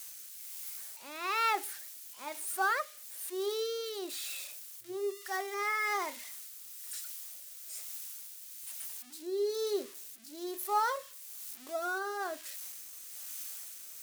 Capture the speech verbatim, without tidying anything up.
F. F for fish. Pink color. G. G for goat.